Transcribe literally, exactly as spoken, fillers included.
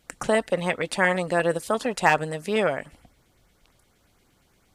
the clip and hit return and go to the filter tab in the viewer.